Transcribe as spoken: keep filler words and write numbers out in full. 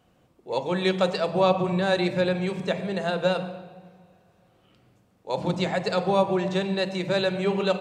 وغلقت أبواب النار فلم يفتح منها باب، وفتحت أبواب الجنة فلم يغلق